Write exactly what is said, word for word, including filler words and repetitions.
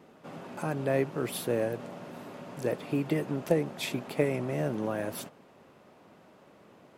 A neighbor said that he didn't think she came in last